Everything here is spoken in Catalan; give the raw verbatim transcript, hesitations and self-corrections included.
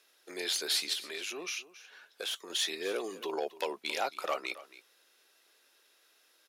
més de sis mesos es considera un dolor pelvià crònic.